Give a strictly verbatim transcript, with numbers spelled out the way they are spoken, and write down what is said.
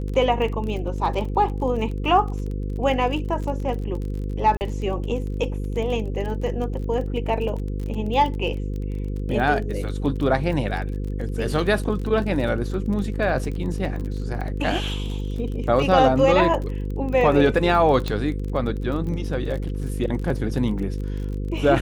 te la recomiendo. O sea, después Phoenix Clocks, Buenavista Social Club. La versión es excelente, no te, no te puedo explicar lo genial que es. Mira, Entonces, eso es cultura general. Eso ya es cultura general, eso es música de hace quince años. O sea, acá estamos sí, hablando de cuando yo tenía ocho, ¿sí? Cuando yo ni sabía que existían canciones en inglés. O sea,